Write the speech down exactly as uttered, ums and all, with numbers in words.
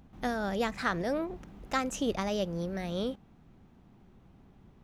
เอออยากถามเรื่องการฉีดอะไรอย่างนี้ไหม